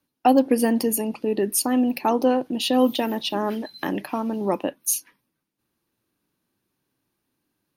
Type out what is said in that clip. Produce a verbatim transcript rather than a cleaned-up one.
Other presenters included Simon Calder, Michelle Janachan and Carmen Roberts.